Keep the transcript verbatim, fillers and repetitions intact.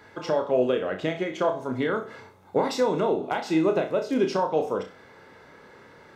charcoal later. I can't get charcoal from here. Or actually, oh no, actually, let that, let's do the charcoal first.